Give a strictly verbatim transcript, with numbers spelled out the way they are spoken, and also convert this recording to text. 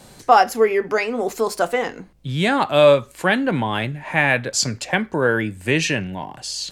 spots where your brain will fill stuff in. Yeah, a friend of mine had some temporary vision loss.